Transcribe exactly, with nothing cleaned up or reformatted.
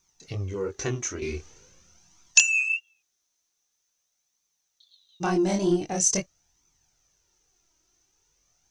in your country. By many as